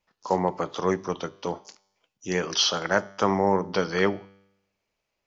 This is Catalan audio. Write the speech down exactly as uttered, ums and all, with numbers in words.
com a patró i protector, i el sagrat temor de Déu